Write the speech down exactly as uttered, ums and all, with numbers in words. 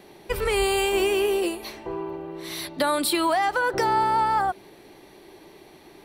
Me, don't you ever go.